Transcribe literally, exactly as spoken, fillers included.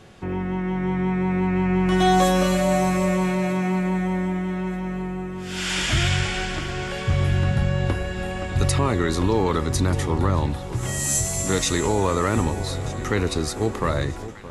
The tiger is lord of its natural realm. Virtually all other animals, predators or prey,